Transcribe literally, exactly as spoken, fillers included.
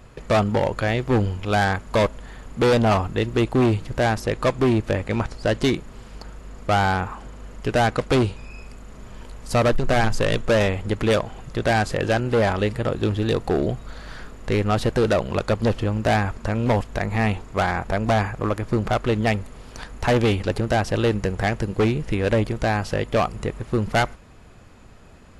toàn bộ cái vùng là cột bê en đến bê quy chúng ta sẽ copy về cái mặt giá trị và chúng ta copy. Sau đó chúng ta sẽ về nhập liệu, chúng ta sẽ dán đè lên cái nội dung dữ liệu cũ thì nó sẽ tự động là cập nhật cho chúng ta tháng một, tháng hai và tháng ba. Đó là cái phương pháp lên nhanh. Thay vì là chúng ta sẽ lên từng tháng từng quý thì ở đây chúng ta sẽ chọn thì cái phương pháp